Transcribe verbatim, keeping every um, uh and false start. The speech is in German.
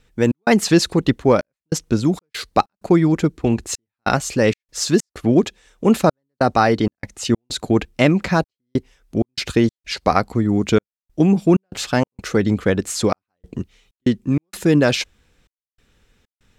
Wenn du ein Swissquote-Depot eröffnest, besuche sparkoyote.ch slash Swissquote und verwende dabei den Aktionscode M K T Sparkoyote, um hundert Franken Trading Credits zu erhalten. Gilt nur für in der Sch